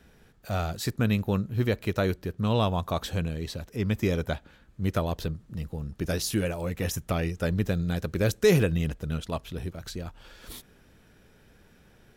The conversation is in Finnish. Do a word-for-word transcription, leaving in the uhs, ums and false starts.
Sitten me niin kuin hyviäkin tajuttiin, että me ollaan vaan kaksi hönöisää, että ei me tiedetä, mitä lapsen niin kuin pitäisi syödä oikeasti, tai, tai miten näitä pitäisi tehdä niin, että ne olisi lapsille hyväksi. Ja